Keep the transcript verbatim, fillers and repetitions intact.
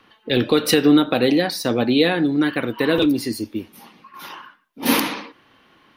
El cotxe d'una parella s'avaria en una carretera del Mississipí.